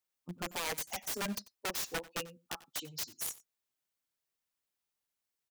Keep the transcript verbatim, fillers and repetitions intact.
and provides excellent bushwalking opportunities.